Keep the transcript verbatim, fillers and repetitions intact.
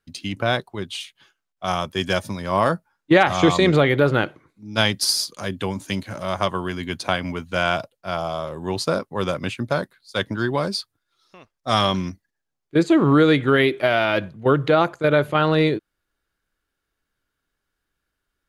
T pack, which uh, they definitely are. Yeah, sure um, seems like it, doesn't it? Knights, I don't think uh, have a really good time with that uh, rule set or that mission pack, secondary wise. Hmm. Um, There's a really great uh, Word doc that I finally